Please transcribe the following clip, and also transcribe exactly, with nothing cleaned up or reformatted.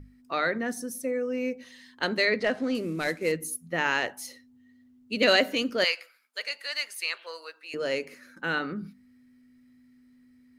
are necessarily. Um, there are definitely markets that, you know, I think like like a good example would be like um,